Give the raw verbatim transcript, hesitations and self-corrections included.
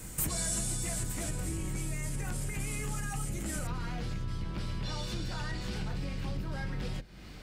Swear that the death is gonna be the end of me when I look in your eyes. Now sometimes I can't come to everything.